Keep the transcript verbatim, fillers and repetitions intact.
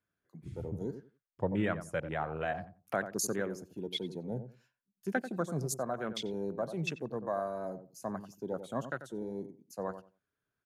komputerowych. Pomijam seriale. Tak, do serialu za chwilę przejdziemy. I tak się właśnie zastanawiam, czy bardziej mi się podoba sama historia w książkach, czy cała